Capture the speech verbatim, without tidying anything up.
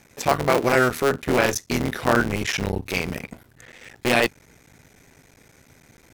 talk about what I refer to as incarnational gaming. The idea